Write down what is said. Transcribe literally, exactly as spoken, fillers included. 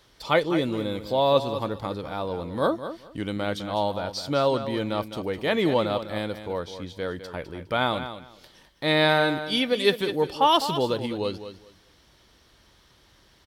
tightly in linen cloths with one hundred pounds of aloe and myrrh. You'd imagine all that smell would be enough to wake anyone up, and of course, he's very tightly bound. And even if it were possible that he was